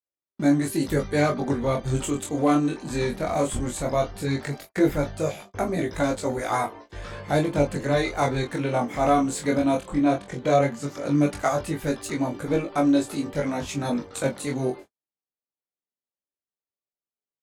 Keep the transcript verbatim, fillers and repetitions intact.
መንግስቲ ኢትዮጵያ ብጉልባት ህፁፅ ጽዋን ዝተኣስሩ ሰባት ክትክፈትሕ ኣሜሪካ ፀዊዓ ሓይልታት ትግራይ ኣብ ክልል ኣምሓራ ምስ ገበናት ኩናት ክዳረግ ዝኽእል መጥቃዕቲ ፈጺሞም ክብል ኣምነስቲ ኢንተርናሽናል ፀብፂቡ